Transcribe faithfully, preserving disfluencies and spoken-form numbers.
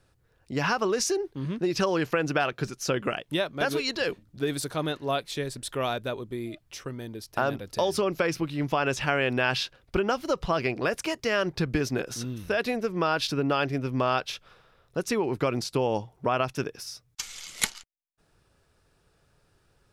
You have a listen, mm-hmm. then you tell all your friends about it because it's so great. Yeah, that's what you do. Leave us a comment, like, share, subscribe. That would be tremendous. ten um, out of ten. Also on Facebook, you can find us, Harry and Nash. But enough of the plugging. Let's get down to business. Mm. thirteenth of March to the nineteenth of March. Let's see what we've got in store right after this.